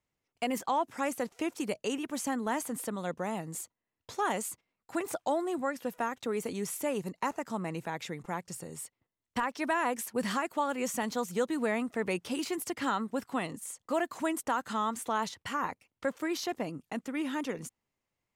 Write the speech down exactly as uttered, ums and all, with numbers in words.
And is all priced at fifty to eighty percent less than similar brands. Plus, Quince only works with factories that use safe and ethical manufacturing practices. Pack your bags with high-quality essentials you'll be wearing for vacations to come with Quince. Go to quince.com slash pack for free shipping and three hundred